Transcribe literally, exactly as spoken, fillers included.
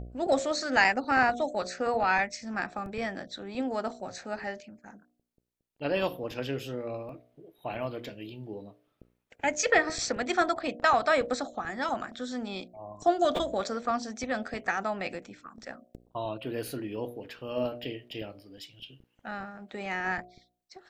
如果说是来的话，坐火车玩其实蛮方便的，就是英国的火车还是挺发达。那那个火车就是环绕着整个英国嘛？哎，基本上是什么地方都可以到，倒也不是环绕嘛，就是你哦通过坐火车的方式，基本可以达到每个地方这样。哦，就类似旅游火车这这样子的形式。嗯，对呀，就